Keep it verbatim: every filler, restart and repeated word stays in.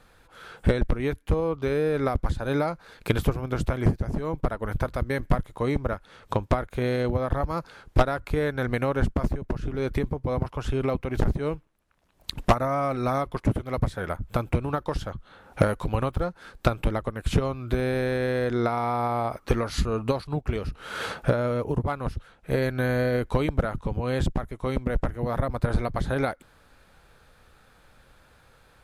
El proyecto de la pasarela, que en estos momentos está en licitación, para conectar también Parque Coimbra con Parque Guadarrama, para que en el menor espacio posible de tiempo podamos conseguir la autorización para la construcción de la pasarela, tanto en una cosa eh, como en otra, tanto en la conexión de, la, de los dos núcleos eh, urbanos en eh, Coimbra, como es Parque Coimbra y Parque Guadarrama, a través de la pasarela,